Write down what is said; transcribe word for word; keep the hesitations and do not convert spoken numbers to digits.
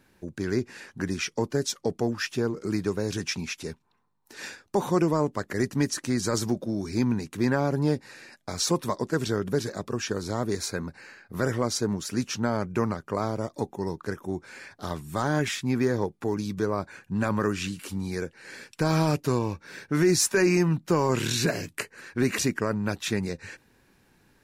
Upili, když otec opouštěl lidové řečniště. Pochodoval pak rytmicky za zvuků hymny k vinárně a sotva otevřel dveře a prošel závěsem, vrhla se mu sličná Dona Klára okolo krku a vášnivě ho políbila na mroží knír. Táto, vy jste jim to řek, vykřikla nadšeně.